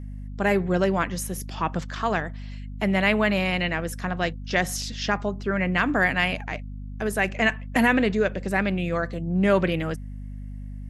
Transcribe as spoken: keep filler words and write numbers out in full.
but I really want just this pop of color. And then I went in and I was kind of like just shuffled through in a number. And I, I, I was like, and, and I'm going to do it because I'm in New York and nobody knows